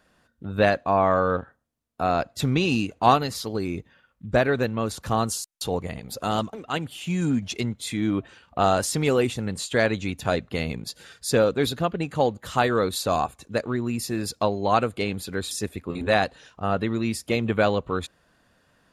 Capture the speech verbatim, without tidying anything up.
that are, uh, to me, honestly, better than most console games. Um, I'm, I'm huge into uh, simulation and strategy type games. So there's a company called Kairosoft that releases a lot of games that are specifically that. Uh, they release Game Developer